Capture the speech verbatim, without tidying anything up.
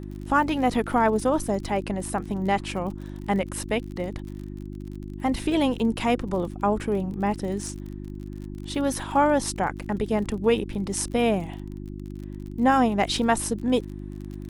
finding that her cry was also taken as something natural and expected, and feeling incapable of altering matters, she was horror-struck and began to weep in despair, knowing that she must submit